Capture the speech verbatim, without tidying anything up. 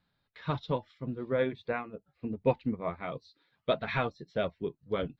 cut off from the road down at, from the bottom of our house, but the house itself won't